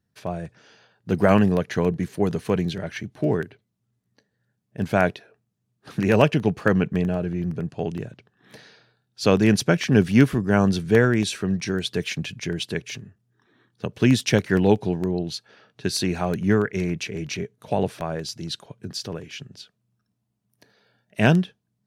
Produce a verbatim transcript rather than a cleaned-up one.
the grounding electrode before the footings are actually poured. In fact, the electrical permit may not have even been pulled yet. So the inspection of U F O grounds varies from jurisdiction to jurisdiction. So please check your local rules to see how your A H A qualifies these installations. And